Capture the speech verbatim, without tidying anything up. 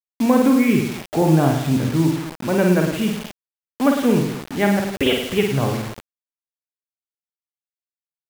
ꯃꯗꯨꯒꯤ ꯀꯣꯝꯅꯥꯁꯤꯡ ꯑꯗꯨ ꯃꯅꯝ ꯅꯝꯊꯤ ꯑꯃꯁꯨꯡ ꯌꯥꯝꯅ ꯄꯦꯠ ꯄꯦꯠ ꯂꯥꯎꯏ꯫